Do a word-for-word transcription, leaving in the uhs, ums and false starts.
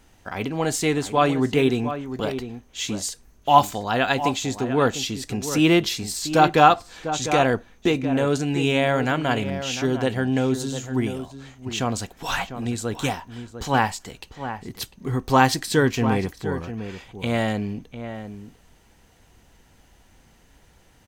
I didn't want to say this while you were dating, but she's awful. I, I think she's the worst. She's conceited. She's stuck up. She's got her big nose in the air, and I'm not even sure that her nose is real. And Sean is like, what? And he's like, yeah, plastic. It's her plastic surgeon made it for her. And...